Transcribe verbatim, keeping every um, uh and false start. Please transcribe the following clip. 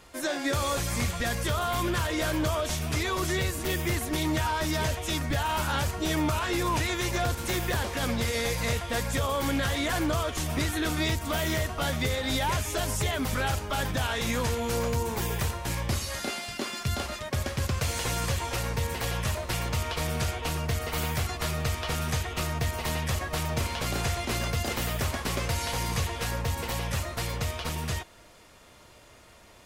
Зовет тебя темная ночь, и у жизни без меня я тебя отнимаю. Приведет тебя ко мне эта темная ночь. Без любви твоей, поверь, я совсем пропадаю.